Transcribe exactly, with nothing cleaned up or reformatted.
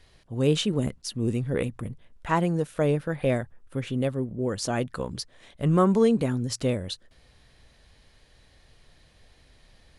Away she went, smoothing her apron, patting the fray of her hair, for she never wore side combs, and mumbling down the stairs.